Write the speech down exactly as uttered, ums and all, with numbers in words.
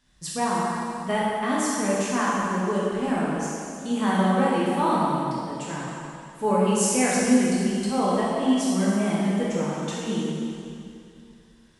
Ralph that, as for a trap in the wood perilous, he had already fallen into the trap, for he scarce needed to be told that these were men of the dry tree.